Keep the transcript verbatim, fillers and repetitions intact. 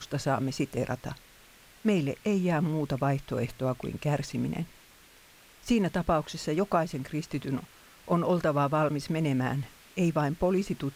saamme siteerata: meille ei jää muuta vaihtoehtoa kuin kärsiminen. Siinä tapauksessa jokaisen kristityn on oltava valmis menemään ei vain poliisitutkintaan,